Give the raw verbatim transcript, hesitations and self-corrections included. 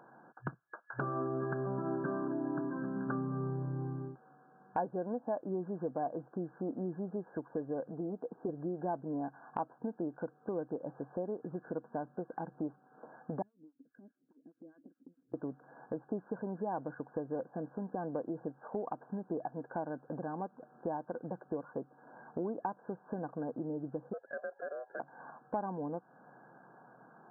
Ажарныҳәа ҩажәижәаба зқьишьи ижәижәишықәсазы диит Сергей Габниа, Аԥснытәи Қырҭтәылатәи СССР зыҽрыԥсазтәыз артист. Даулин Карстәи атеатртә институт, зқьишьихьынџьаба шықәсазы Самсон Ҷанба ихьыӡ-зхоу Аԥснытәи аҳәынҭқарратә драматә театр дактиорхеит. Уи аԥсуа сценаҟны имеигӡахьеит Парамонов,